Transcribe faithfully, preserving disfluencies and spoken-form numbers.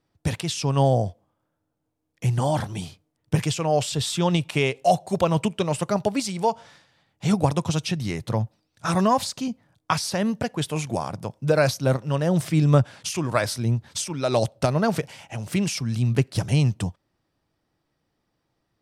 perché sono enormi, perché sono ossessioni che occupano tutto il nostro campo visivo, e io guardo cosa c'è dietro. Aronofsky ha sempre questo sguardo. The Wrestler non è un film sul wrestling, sulla lotta, non è un film, è un film sull'invecchiamento.